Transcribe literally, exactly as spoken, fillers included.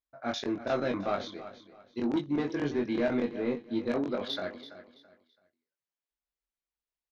assentada en base, de vuit metres de diàmetre i deu d'alçària.